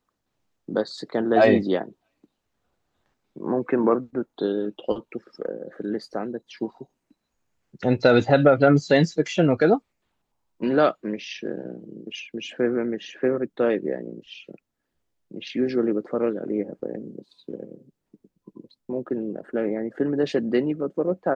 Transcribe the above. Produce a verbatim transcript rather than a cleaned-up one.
بس كان ايوه. لذيذ يعني. ممكن برضو ت- تحطه في في الليست عندك تشوفه. انت بتحب افلام الساينس فيكشن وكده؟ لا، مش مش مش فيفر مش فيفورت تايب يعني، مش مش يوجوالي بتفرج عليها، فاهم؟ بس, بس ممكن افلام يعني، الفيلم ده شدني فاتفرجت